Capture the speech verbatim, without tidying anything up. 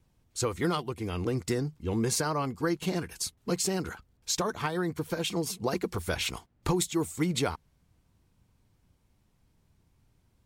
So if you're not looking on LinkedIn, you'll miss out on great candidates like Sandra. Start hiring professionals like a professional. Post your free job.